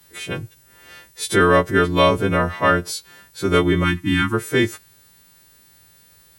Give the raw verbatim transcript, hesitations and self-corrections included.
Stir up your love in our hearts, so that we might be ever faithful